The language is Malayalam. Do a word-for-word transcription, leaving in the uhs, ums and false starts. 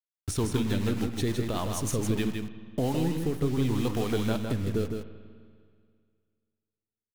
റിസോർട്ടിൽ ഞങ്ങൾ ബുക്ക് ചെയ്ത താമസ സൗകര്യം ഓൺലൈൻ ഫോട്ടോകളിൽ ഉള്ള പോലല്ല എന്നത്